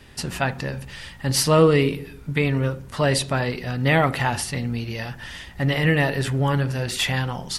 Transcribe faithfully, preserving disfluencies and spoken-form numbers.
It's effective, and slowly being replaced by uh, narrowcasting media, and the internet is one of those channels.